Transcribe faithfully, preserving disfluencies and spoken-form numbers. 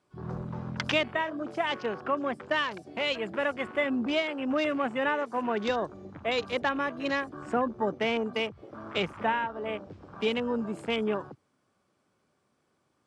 ¿Qué tal, muchachos? ¿Cómo están? Hey, espero que estén bien y muy emocionados como yo. Hey, estas máquinas son potentes, estables, tienen un diseño